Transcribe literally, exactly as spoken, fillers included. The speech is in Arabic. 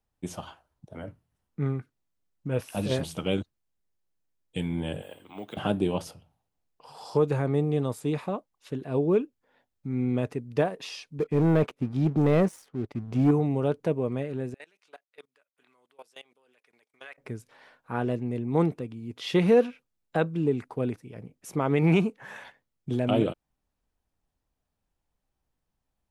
دي صح، تمام. امم بس محدش آه، مستغل ان ممكن حد يوصل. خدها مني نصيحة في الأول، ما تبدأش بإنك تجيب ناس وتديهم مرتب وما إلى ذلك. لا، ابدأ بالموضوع زي ما بقولك، إنك مركز على إن المنتج يتشهر قبل الكواليتي. يعني اسمع مني. لما ايوه.